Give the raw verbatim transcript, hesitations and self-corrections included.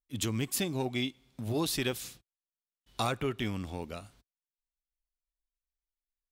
जो मिक्सिंग होगी वो सिर्फ ऑटो ट्यून होगा।